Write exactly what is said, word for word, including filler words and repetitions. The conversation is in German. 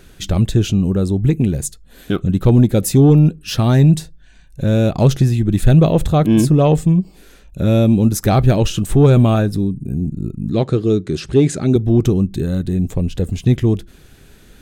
Stammtischen oder so blicken lässt. Ja. Und die Kommunikation scheint äh, ausschließlich über die Fanbeauftragten mhm. zu laufen. Ähm, und es gab ja auch schon vorher mal so lockere Gesprächsangebote und äh, den von Steffen Schneekloth